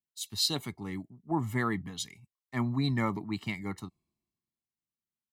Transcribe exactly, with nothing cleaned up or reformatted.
specifically, we're very busy, and we know that we can't go to